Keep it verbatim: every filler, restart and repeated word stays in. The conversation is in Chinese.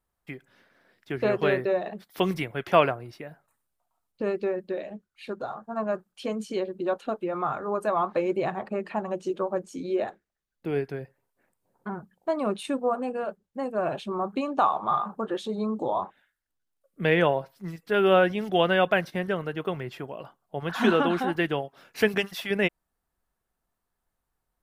去，就是会风景会漂亮一些。对对对，是的，它那个天气也是比较特别嘛。如果再往北一点，还可以看那个济州和吉野。对对。嗯，那你有去过那个那个什么冰岛吗？或者是英国？没有，你这个英国呢要办签证，那就更没去过了。我们去的都是这种申根区内。